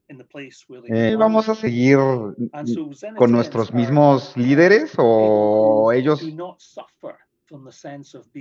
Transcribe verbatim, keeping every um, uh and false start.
Eh, ¿vamos a seguir con nuestros mismos líderes o ellos